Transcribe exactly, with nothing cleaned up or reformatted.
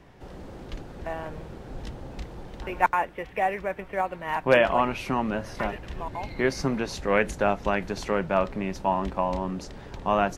Um, they got just scattered weapons throughout the map. Wait, I want to show them this stuff. Here's some destroyed stuff, like destroyed balconies, fallen columns, all that